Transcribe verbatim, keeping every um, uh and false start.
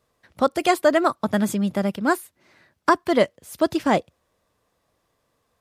ポッドキャストでもお楽しみいただけます。Apple、Spotify、